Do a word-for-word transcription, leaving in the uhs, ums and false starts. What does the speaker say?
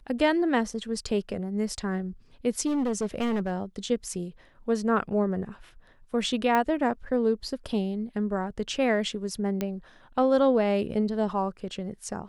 Again the message was taken, and this time it seemed as if Annabel, the gypsy, was not warm enough, for she gathered up her loops of cane and brought the chair she was mending a little way into the hall kitchen itself.